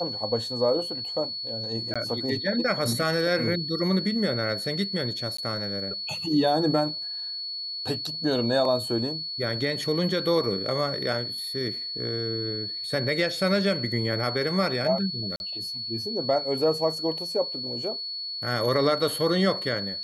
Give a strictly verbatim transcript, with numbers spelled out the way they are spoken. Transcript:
Ha, başınız ağrıyorsa lütfen yani ya, sakın gideceğim de hastanelerin durumunu bilmiyorsun herhalde. Sen gitmiyorsun hiç hastanelere. Yani ben pek gitmiyorum, ne yalan söyleyeyim. Yani genç olunca doğru ama yani şey, e, sen de yaşlanacaksın bir gün yani haberin var yani de bunlar. Kesin kesin de ben özel sağlık sigortası yaptırdım hocam. Ha, oralarda sorun yok yani.